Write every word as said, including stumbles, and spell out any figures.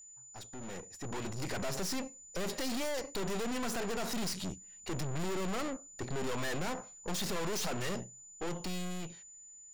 ας πούμε, στην πολιτική κατάσταση, έφταιγε το ότι δεν είμαστε αρκετά θρήσκοι. Και την πλήρωναν, τεκμηριωμένα, όσοι θεωρούσαν ότι